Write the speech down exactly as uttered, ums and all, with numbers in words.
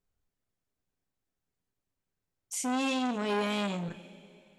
Sí, muy bien.